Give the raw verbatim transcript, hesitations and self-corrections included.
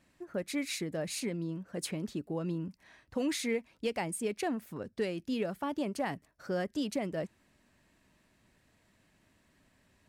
和支持的市民和全体国民，同时也感谢政府对地热发电站和地震的